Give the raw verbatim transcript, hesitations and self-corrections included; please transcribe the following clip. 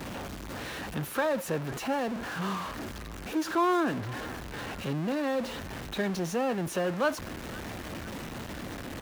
And Fred said to Ted, oh, he's gone. And Ned turned to Zed and said, let's